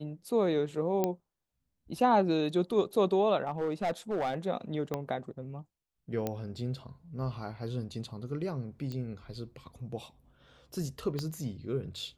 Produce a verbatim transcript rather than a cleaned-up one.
你做有时候一下子就做做多了，然后一下吃不完，这样你有这种感觉吗？有很经常，那还还是很经常，这个量毕竟还是把控不好，自己特别是自己一个人吃。